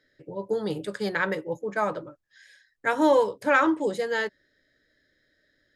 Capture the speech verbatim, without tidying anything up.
美国公民就可以拿美国护照的嘛。然后特朗普现在